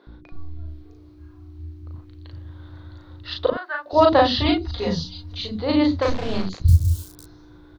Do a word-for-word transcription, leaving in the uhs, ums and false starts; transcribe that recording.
что за код ошибки четыреста тридцать?